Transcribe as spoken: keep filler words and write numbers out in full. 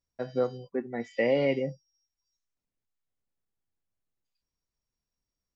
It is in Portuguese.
ver alguma coisa mais séria.